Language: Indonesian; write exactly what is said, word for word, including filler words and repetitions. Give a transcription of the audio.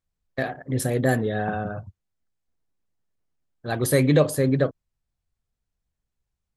Ya, di Saidan ya. Lagu Segidok, Segidok.